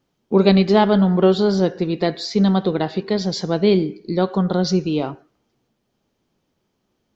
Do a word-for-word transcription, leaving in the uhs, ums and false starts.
Organitzava nombroses activitats cinematogràfiques a Sabadell, lloc on residia.